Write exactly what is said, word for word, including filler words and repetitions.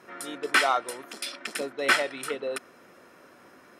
need them goggles because they heavy hitters.